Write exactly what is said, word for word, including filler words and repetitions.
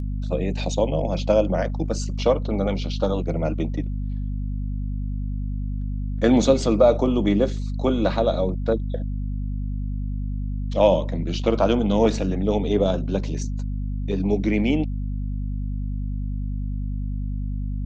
صيد حصانة وهاشتغل معاكم، بس بشرط ان انا مش هشتغل غير مع البنت دي. المسلسل بقى كله بيلف كل حلقة والتانية. اه كان بيشترط عليهم ان هو يسلم لهم ايه بقى، البلاك ليست، المجرمين.